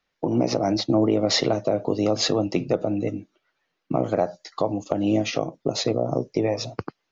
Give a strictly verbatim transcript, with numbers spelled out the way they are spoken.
Un mes abans no hauria vacil·lat a acudir al seu antic dependent, malgrat com ofenia això la seva altivesa.